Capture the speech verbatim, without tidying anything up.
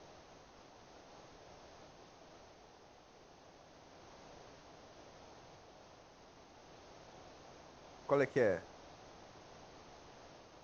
Qual é que é?